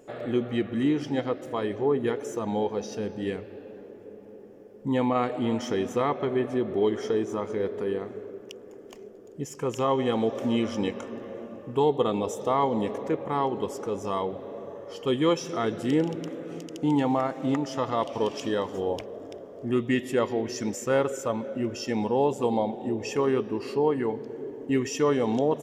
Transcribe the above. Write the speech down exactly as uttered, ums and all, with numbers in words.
Любі ближнього твайго, як самого сябе. Няма іншай заповеди большай за гэтая. І сказаў яму кніжнік: добра, настаўнік, ты праўду сказаў, што ёсць адзін і няма іншага апроч яго. Любіць яго ўсім сэрцам і ўсім розумам і ўсёю душою і ўсёю моцю